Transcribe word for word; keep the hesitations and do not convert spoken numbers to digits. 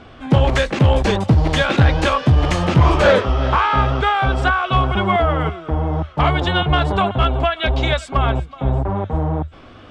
Move it, move it, you like to move it. All girls all over the world. Original man, stunt man, pan your case, man.